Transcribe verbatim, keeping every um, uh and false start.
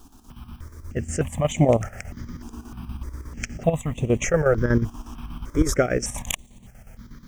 it sits much more closer to the trimmer than these guys.